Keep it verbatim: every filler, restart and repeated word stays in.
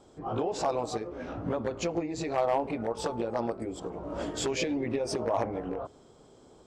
दो सालों से मैं बच्चों को ये सिखा रहा हूँ कि व्हाट्सएप ज़्यादा मत यूज़ करो, सोशल मीडिया से बाहर निकलो।